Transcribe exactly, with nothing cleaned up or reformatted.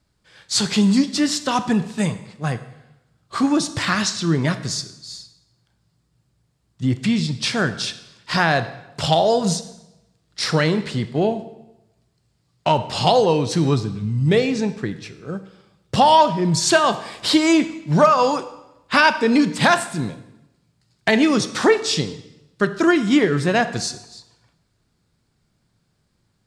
So can you just stop and think, like, who was pastoring Ephesus? The Ephesian church had Paul's trained people, Apollos, who was an amazing preacher, Paul himself, he wrote half the New Testament, and he was preaching for three years at Ephesus.